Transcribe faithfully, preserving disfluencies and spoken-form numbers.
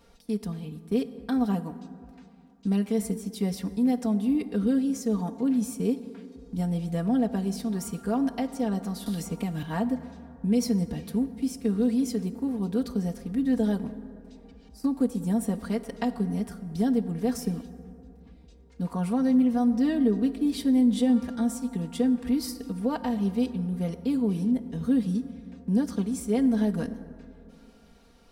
qui est en réalité un dragon. Malgré cette situation inattendue, Ruri se rend au lycée. Bien évidemment, l'apparition de ses cornes attire l'attention de ses camarades, mais ce n'est pas tout, puisque Ruri se découvre d'autres attributs de dragon. Son quotidien s'apprête à connaître bien des bouleversements. Donc en juin deux mille vingt-deux, le Weekly Shonen Jump ainsi que le Jump Plus voient arriver une nouvelle héroïne, Ruri, notre lycéenne dragonne.